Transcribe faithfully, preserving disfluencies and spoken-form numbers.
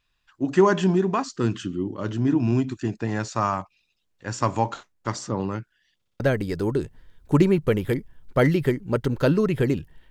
O que eu admiro bastante, viu? Admiro muito quem tem essa, essa vocação, né? வாதாடியதோடு, குடிமைப் பணிகள், பள்ளிகள் மற்றும் கல்லூரிகளில்